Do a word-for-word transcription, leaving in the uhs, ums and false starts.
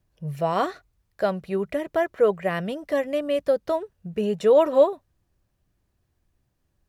वाह, कंप्यूटर पर प्रोग्रामिंग करने में तो तुम बेजोड़ हो।